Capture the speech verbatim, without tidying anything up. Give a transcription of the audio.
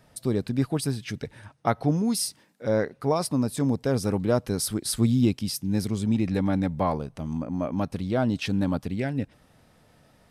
історія, тобі хочеться чути. А комусь е, класно на цьому теж заробляти свої, свої якісь незрозумілі для мене бали, там матеріальні чи нематеріальні.